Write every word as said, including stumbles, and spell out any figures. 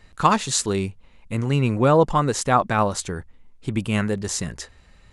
Cautiously, and leaning well upon the stout baluster, he began the descent.